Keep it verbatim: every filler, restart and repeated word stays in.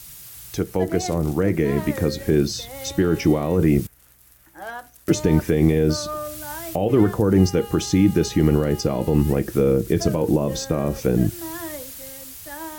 to focus on reggae because of his spirituality. Interesting thing is, all the recordings that precede this Human Rights album, like the It's About Love stuff and